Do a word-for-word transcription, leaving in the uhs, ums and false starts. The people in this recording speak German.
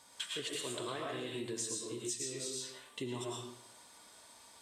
spricht von drei Reden des Sulpicius, die noch